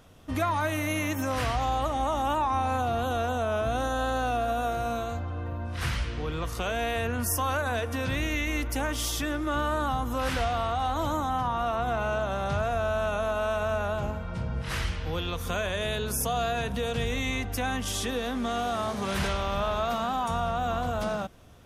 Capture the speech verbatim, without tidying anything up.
قاعد ذراعه والخيل صدري تهشم ضلاعه والخيل صدري تهشم ضلاعه